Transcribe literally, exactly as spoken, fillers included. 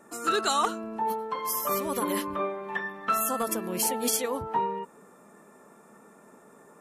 するか？そうだね。サダちゃんも一緒にしよう。